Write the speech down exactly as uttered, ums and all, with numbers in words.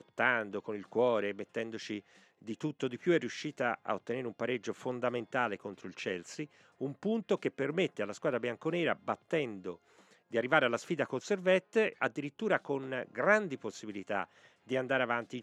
lottando con il cuore, mettendoci di tutto di più, è riuscita a ottenere un pareggio fondamentale contro il Chelsea, un punto che permette alla squadra bianconera, battendo, di arrivare alla sfida col Servette, addirittura con grandi possibilità di andare avanti